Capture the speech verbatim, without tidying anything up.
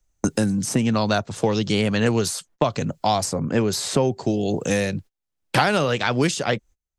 and singing all that before the game. And it was fucking awesome. It was so cool. And kind of like, I wish I